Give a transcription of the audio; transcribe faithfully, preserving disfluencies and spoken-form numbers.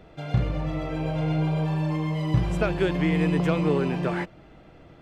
It's not good being in the jungle in the dark.